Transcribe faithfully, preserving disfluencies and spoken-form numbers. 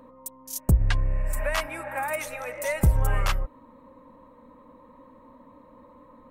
Sven, you crazy with this one.